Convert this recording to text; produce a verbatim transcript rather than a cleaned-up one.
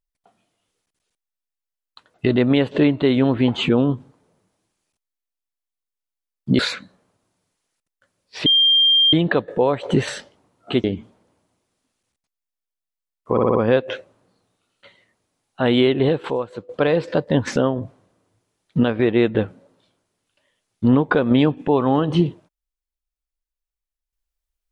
Jeremias trinta e um, vinte e um. Diz: finca postes que... Correto? Aí ele reforça: presta atenção na vereda, no caminho por onde